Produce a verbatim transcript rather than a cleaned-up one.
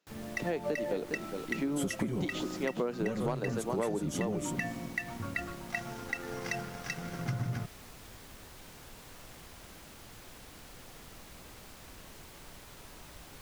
Character development. If you could teach Singaporeans students one lesson, what would it be? What would it be?